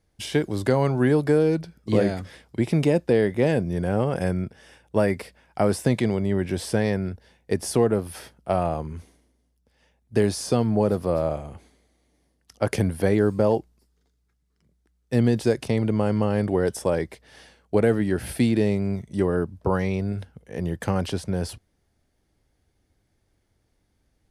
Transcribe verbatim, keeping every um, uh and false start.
shit was going real good. Like, yeah. we can get there again, you know? And like, I was thinking when you were just saying, it's sort of, um, there's somewhat of a, a conveyor belt image that came to my mind where it's like, whatever you're feeding your brain and your consciousness